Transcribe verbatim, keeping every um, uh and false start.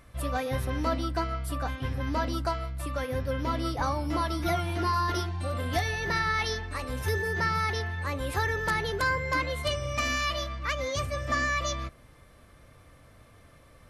쥐가 여섯 마리가, 쥐가 일곱 마리가, 쥐가 여덟 마리, 아홉 마리, 열 마리, 모두 열 마리, 아니 스무 마리, 아니 서른 마리, 만 마리, 십 마리, 아니 여섯 마리.